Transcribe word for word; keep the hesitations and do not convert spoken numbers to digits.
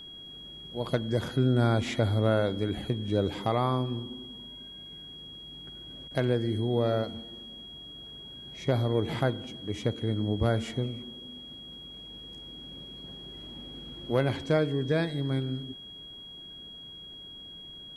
وقد دخلنا شهر ذي الحجة الحرام الذي هو شهر الحج بشكل مباشر، ونحتاج دائما